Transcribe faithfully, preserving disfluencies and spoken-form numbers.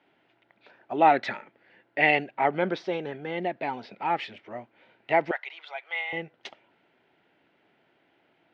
A lot of time. And I remember saying to him, man, that balancing options, bro. That record, he was like, man,